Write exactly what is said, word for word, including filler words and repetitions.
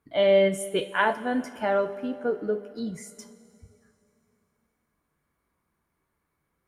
As the Advent carol people look east,